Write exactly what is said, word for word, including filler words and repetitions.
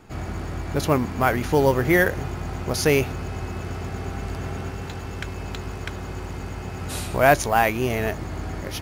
This one might be full over here. Let's see. Well, that's laggy, ain't it?